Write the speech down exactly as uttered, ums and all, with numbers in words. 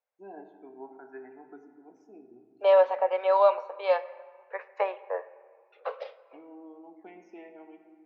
É, acho que eu vou fazer a mesma coisa que você, né? Meu, essa academia eu amo, sabia? Perfeita. Eu não conhecia realmente